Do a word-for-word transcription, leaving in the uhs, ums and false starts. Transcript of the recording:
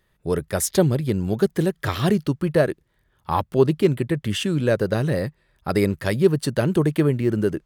ஒரு கஸ்டமர் என் முகத்துல காறி துப்பிட்டாரு, அப்போதைக்கு என்கிட்ட டிஷ்யூ இல்லாததால அத என் கைய வச்சு தான் துடைக்க வேண்டியிருந்தது.